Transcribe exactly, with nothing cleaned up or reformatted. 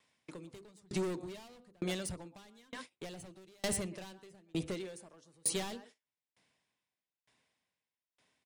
al Comité Consultivo de Cuidados, que también los acompaña, y a las autoridades entrantes al Ministerio de Desarrollo Social,